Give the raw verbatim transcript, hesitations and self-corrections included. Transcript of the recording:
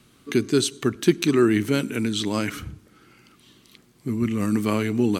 Look at this particular event in his life, we would learn a valuable lesson.